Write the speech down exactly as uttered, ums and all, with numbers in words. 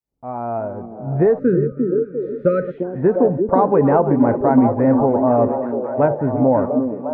Uh, this is such, this will probably now be my prime example of less is more.